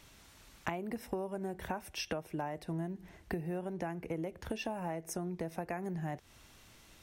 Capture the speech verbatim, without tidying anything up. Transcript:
Eingefrorene Kraftstoffleitungen gehören dank elektrischer Heizung der Vergangenheit.